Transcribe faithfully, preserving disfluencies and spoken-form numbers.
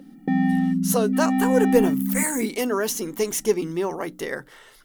So that, that would have been a very interesting Thanksgiving meal right there.